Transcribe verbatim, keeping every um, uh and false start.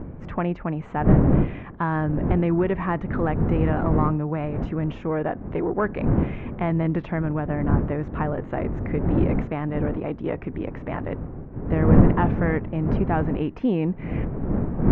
twenty twenty-seven, um, and they would have had to collect data along the way to ensure that they were working, and then determine whether or not those pilot sites could be expanded or the idea could be expanded. There was an effort in two thousand eighteen